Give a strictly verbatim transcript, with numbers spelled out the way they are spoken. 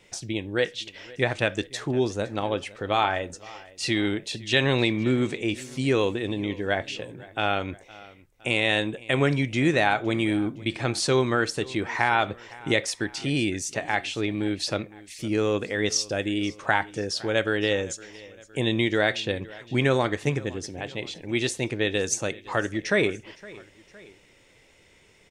to be enriched. You have to have the tools that knowledge provides to to generally move a field in a new direction. Um, and and when you do that, when you become so immersed that you have the expertise to actually move some field, area study, practice, whatever it is, in a new direction, we no longer think of it as imagination. We just think of it as like part of your trade.